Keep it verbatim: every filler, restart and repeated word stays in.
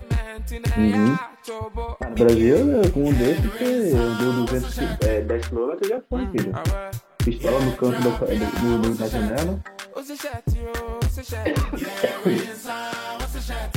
Uhum. Ah, no Brasil, com um desses, eu deu duzentos e dez quilômetros e já foi, filho. Pistola no canto do, do, do, da janela.